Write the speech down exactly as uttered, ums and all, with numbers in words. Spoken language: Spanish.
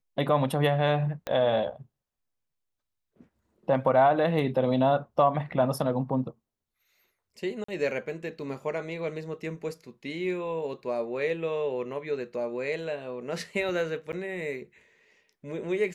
Hay como muchos viajes eh, temporales y termina todo mezclándose en algún punto. Sí, ¿no? Y de repente tu mejor amigo al mismo tiempo es tu tío, o tu abuelo, o novio de tu abuela, o no sé, o sea, se pone muy, muy